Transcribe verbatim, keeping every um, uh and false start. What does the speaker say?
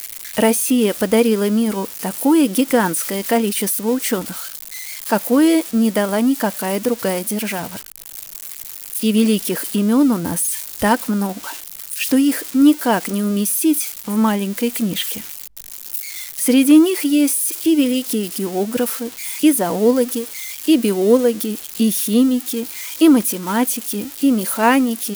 Россия подарила миру такое гигантское количество ученых, какое не дала никакая другая держава. И великих имен у нас так много, что их никак не уместить в маленькой книжке. Среди них есть и великие географы, и зоологи, и биологи, и химики, и математики, и механики,